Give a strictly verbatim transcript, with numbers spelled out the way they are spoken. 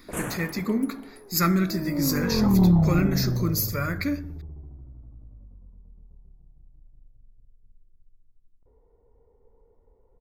Betätigung sammelte die Gesellschaft Polnische Kunstwerke